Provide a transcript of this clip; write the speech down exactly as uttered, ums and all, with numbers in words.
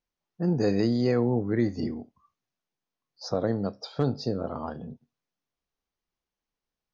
Anda ad iyi-yawi ubrid-iw, ṣṣrim ṭṭfen-tt iderɣalen.